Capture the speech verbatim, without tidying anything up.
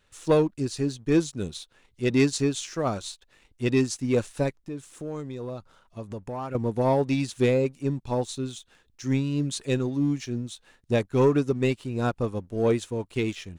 Float is his business. It is his trust. It is the effective formula of the bottom of all these vague impulses, dreams, and illusions that go to the making up of a boy's vocation.